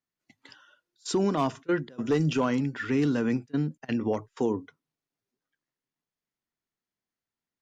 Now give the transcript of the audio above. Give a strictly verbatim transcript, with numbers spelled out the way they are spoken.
Soon after Devlin joined Ray Levington and Watford.